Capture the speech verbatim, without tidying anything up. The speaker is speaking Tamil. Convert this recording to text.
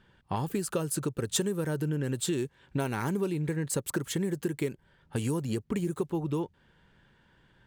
ஆஃபீஸ் கால்ஸுக்கு பிரச்சனை வராதுன்னு நனைச்சு நான் ஆனுவல் இன்டர்நெட் சப்ஸ்கிரிப்ஷன் எடுத்திருக்கேன். ஐயோ அது எப்படி இருக்கப் போகுதோ!